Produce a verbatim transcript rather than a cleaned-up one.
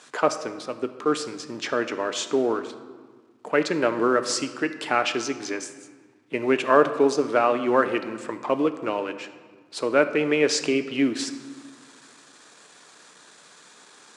customs of the persons in charge of our stores. Quite a number of secret caches exist, in which articles of value are hidden from public knowledge, so that they may escape use